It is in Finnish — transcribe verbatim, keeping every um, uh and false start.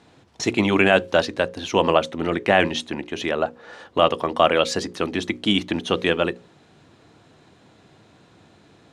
Sekin juuri näyttää sitä, että se suomalaistuminen oli käynnistynyt jo siellä Laatokan Karjalassa. Sitten se on tietysti kiihtynyt sotien väli,